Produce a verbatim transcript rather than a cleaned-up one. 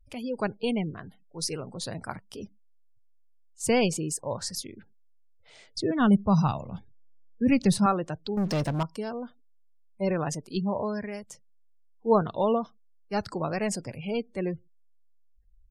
ehkä hiukan enemmän kuin silloin, kun söin karkkia. Se ei siis ole se syy. Syynä oli paha olo. Yritys hallita tunteita makealla, erilaiset ihooireet, huono olo, jatkuva verensokeriheittely